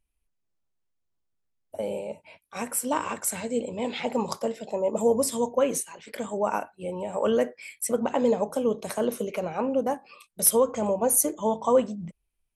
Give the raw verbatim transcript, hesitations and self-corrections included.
آه، عكس لا عكس عادل امام حاجه مختلفه تماما. هو بص هو كويس على فكره، هو يعني هقول لك سيبك بقى من عوكل والتخلف اللي كان عامله ده، بس هو كممثل هو قوي جدا.